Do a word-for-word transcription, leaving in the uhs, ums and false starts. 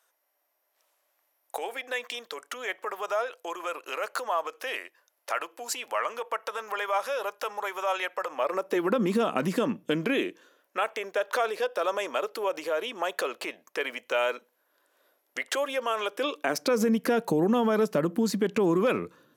Covid nineteen தொற்று ஏற்படுவதால் ஒருவர் இறக்கும் ஆபத்து தடுப்பூசி வழங்கப்பட்டதன் விளைவாக இரத்தம் முறைவதால் ஏற்படும் மரணத்தை விட மிக அதிகம் என்று நாட்டின் தற்காலிக தலைமை மருத்துவ அதிகாரி மைக்கேல் கிட் தெரிவித்தார். விக்டோரியா மாநிலத்தில் ஆஸ்ட்ராசெனிகா கொரோனா வைரஸ் தடுப்பூசி பெற்ற ஒருவர்